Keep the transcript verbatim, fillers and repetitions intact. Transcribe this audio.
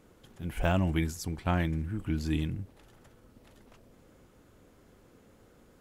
Entfernung wenigstens so einen kleinen Hügel sehen.